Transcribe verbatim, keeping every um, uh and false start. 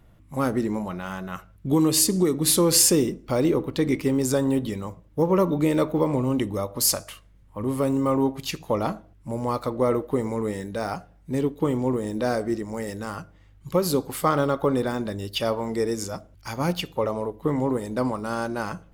mu abiri mu munaana. Guno si gwe gusoose Paris okutegeka emizannyo gino, wabula gugenda kuba mulundi gwa kusatu oluvannyuma lw'okukikola mu mwaka gwa lukumi mu lwenda ne lukumi mu lwenda abiri mu ena, mpozzi okufaananako ne London ekyabungereza abaakikola mu lukumi mu lwenda munaana